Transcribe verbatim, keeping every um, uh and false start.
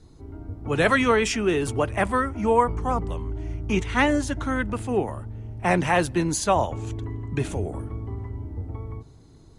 Whatever your issue is, whatever your problem, it has occurred before and has been solved before.